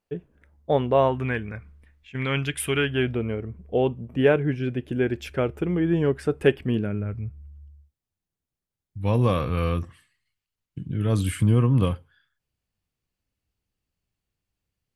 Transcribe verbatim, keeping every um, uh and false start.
Onu da aldın eline. Şimdi önceki soruya geri dönüyorum. O diğer hücredekileri çıkartır mıydın yoksa tek mi ilerlerdin? Valla e, biraz düşünüyorum da